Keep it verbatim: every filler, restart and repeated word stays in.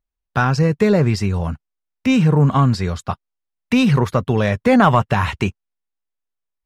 pääsee televisioon. Tihrun ansiosta. Tihrusta tulee Tenava-tähti.